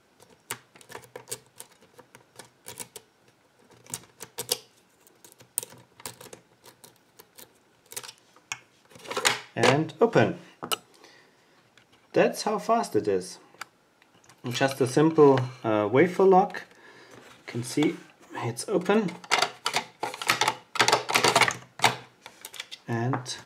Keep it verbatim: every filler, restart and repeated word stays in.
And open. That's how fast it is. Just a simple uh, wafer lock. You can see it's open. And